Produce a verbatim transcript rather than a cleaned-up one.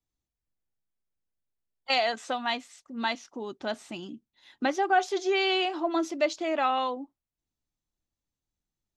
É, eu sou mais mais culto, assim. Mas eu gosto de romance besterol.